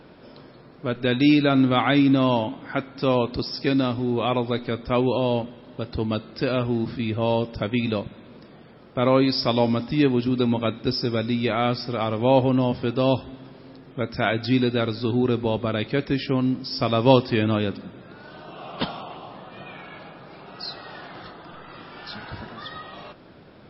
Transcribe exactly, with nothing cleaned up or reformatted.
و دلیلا و عینا حتی تسکنه ارضک طوعا و تمتعه فیها طویلا. برای سلامتی وجود مقدس ولی عصر ارواحنا فداه و تعجیل در ظهور با برکتشون صلوات عنایت.